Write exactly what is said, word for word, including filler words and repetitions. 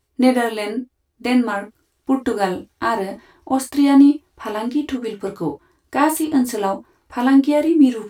Netherland, Denmark, पुर्तगाल आरो अस्ट्रियानि फालांगि थुबिलफोरखौ गासै ओनसोलाव फालांगियारि मिरुफोर